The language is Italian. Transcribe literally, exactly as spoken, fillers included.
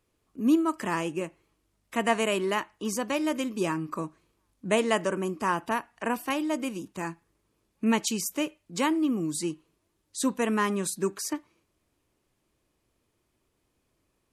Mimmo Craig, Cadaverella Isabella Del Bianco, Bella Addormentata Raffaella De Vita, Maciste Gianni Musi, Super Magnus Dux